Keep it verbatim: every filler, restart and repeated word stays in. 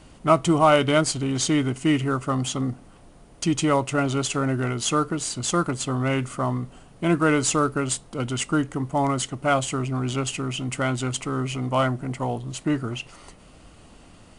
Not too high a density. You see the feed here from some T T L transistor integrated circuits. The circuits are made from integrated circuits, uh, discrete components, capacitors and resistors and transistors and volume controls and speakers.